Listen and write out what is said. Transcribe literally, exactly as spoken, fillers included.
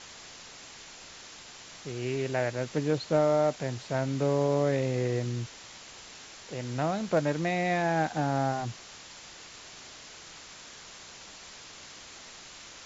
Sí, la verdad pues yo estaba pensando en, en no, en ponerme a, a